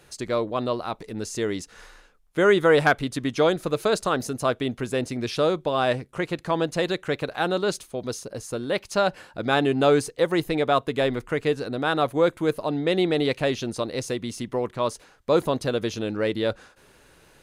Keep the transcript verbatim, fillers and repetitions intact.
to go one nil up in the series. Very, very happy to be joined for the first time since I've been presenting the show by cricket commentator, cricket analyst, former selector, a man who knows everything about the game of cricket, and a man I've worked with on many, many occasions on S A B C broadcasts, both on television and radio.